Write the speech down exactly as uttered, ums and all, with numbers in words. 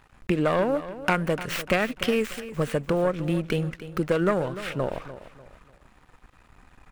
Below, under the staircase, was a door leading to the lower floor.